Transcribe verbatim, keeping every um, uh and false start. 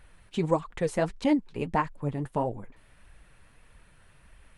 She rocked herself gently backward and forward.